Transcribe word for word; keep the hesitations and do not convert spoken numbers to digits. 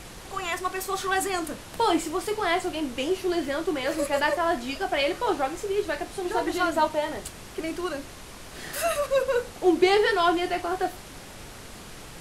conhece uma pessoa chulezenta. Pô, e se você conhece alguém bem chulezento mesmo, quer dar aquela dica pra ele, pô, joga esse vídeo, vai que a pessoa não joga, sabe higienizar o pé, né? Que nem tu, né? Um beijo enorme e até quarta-feira.